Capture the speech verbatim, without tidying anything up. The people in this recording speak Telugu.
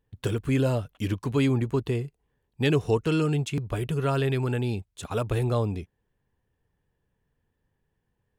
తలుపు ఇలా ఇరుక్కుపోయి ఉండిపోతే నేను హోటల్లో నుంచి బయటకు రాలేనేమోనని చాలా భయంగా ఉంది.